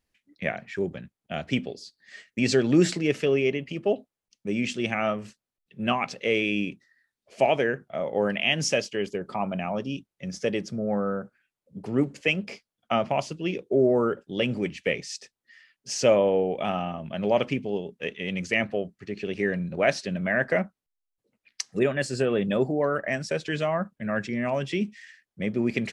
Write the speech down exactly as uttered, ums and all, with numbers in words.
Yeah, Schoben, uh, peoples. These are loosely affiliated people. They usually have not a father uh, or an ancestor as their commonality. Instead, it's more groupthink, uh, possibly, or language-based. So, um, and a lot of people, an example, particularly here in the West, in America, we don't necessarily know who our ancestors are in our genealogy. Maybe we can